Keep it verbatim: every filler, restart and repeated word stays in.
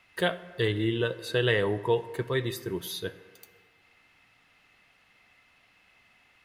Ca è il Seleuco che poi distrusse.